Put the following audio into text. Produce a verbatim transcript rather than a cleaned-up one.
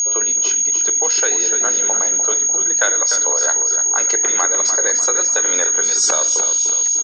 L'incipit può scegliere in ogni momento di pubblicare la storia, anche prima della scadenza del termine prefissato.